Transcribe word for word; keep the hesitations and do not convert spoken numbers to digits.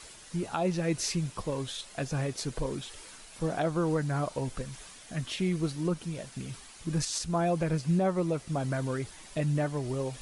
The eyes I had seen closed, as I had supposed, forever were now open, and she was looking at me with a smile that has never left my memory and never will.